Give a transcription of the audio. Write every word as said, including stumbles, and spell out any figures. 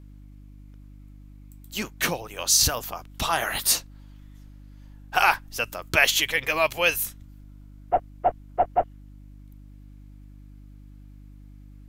You call yourself a pirate? Ha! Is that the best you can come up with?